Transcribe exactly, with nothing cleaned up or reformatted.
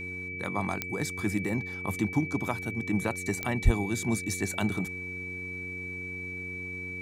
der war mal U S-Präsident, auf den Punkt gebracht hat mit dem Satz, des einen Terrorismus ist des anderen